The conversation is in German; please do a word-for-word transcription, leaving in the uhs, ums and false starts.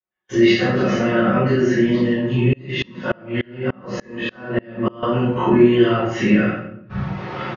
Sie stammt aus einer angesehenen jüdischen Familie aus dem Stamm der Banu Quraiza.